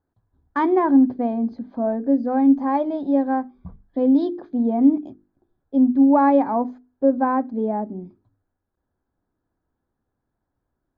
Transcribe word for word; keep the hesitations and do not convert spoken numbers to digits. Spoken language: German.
Anderen Quellen zufolge sollen Teile ihrer Reliquien in Douai aufbewahrt werden.